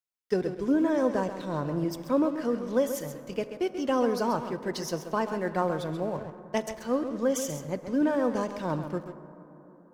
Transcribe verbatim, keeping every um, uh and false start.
Go to Blue Nile dot com and use promo code LISTEN to get fifty dollars off your purchase of five hundred dollars or more. That's code LISTEN at Blue Nile dot com for